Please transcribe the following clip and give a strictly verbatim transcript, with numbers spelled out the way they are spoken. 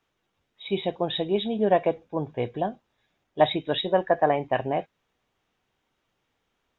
Si s'aconseguís millorar aquest punt feble, la situació del català a Internet